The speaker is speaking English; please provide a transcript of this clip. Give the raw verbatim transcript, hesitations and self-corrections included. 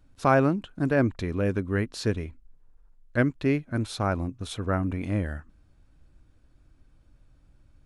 Silent and empty lay the great city, empty and silent the surrounding air.